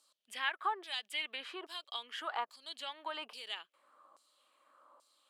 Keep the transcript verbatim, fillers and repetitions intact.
ঝাড়খণ্ড রাজ্যের বেশিরভাগ অংশ এখনো জঙ্গলে ঘেরা।